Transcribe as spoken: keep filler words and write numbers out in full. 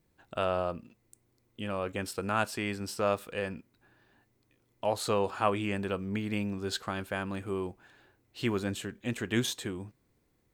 um, you know, against the Nazis and stuff, and also how he ended up meeting this crime family who he was intro- introduced to